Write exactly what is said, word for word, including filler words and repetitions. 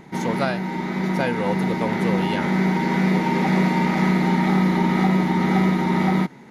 手在在揉这个动作一样。